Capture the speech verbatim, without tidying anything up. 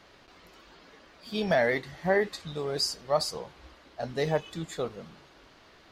He married Harriet Louise Russell, and they had two children.